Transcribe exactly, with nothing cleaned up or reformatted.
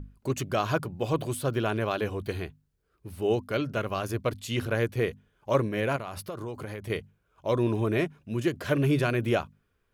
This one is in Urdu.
کچھ گاہک بہت غصہ دلانے والے ہوتے ہیں۔ وہ کل دروازے پر چیخ رہے تھے اور میرا راستہ روک رہے تھے اور انہوں نے مجھے گھر نہیں جانے دیا۔